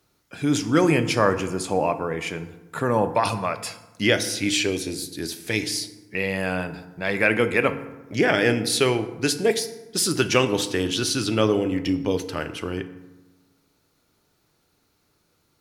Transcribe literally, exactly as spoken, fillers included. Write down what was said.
Who's really in charge of this whole operation? Colonel Bahamut. Yes, he shows his, his face. And now you got to go get him. Yeah, and so this next, this is the jungle stage. This is another one you do both times, right?